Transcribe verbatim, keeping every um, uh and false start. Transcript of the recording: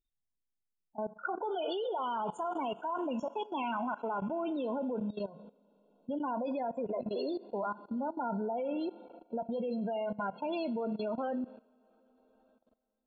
uh, không có nghĩ là sau này con mình sẽ thế nào, hoặc là vui nhiều hay buồn nhiều. Nhưng mà bây giờ thì lại nghĩ của nếu mà lấy lập gia đình về mà thấy buồn nhiều hơn.